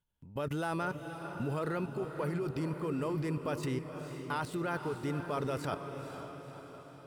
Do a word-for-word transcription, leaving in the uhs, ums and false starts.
बदलामा मुहर्रमको पहिलो दिनको नौ दिनपछि आशुराको दिन पर्दछ।